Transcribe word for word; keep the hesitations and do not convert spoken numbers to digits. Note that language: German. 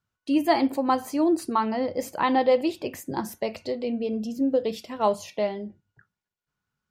Dieser Informationsmangel ist einer der wichtigsten Aspekte, den wir in diesem Bericht herausstellen.